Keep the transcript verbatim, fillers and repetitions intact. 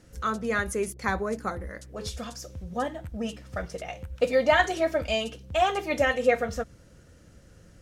on Beyonce's Cowboy Carter, which drops one week from today. If you're down to hear from Ink, and if you're down to hear from some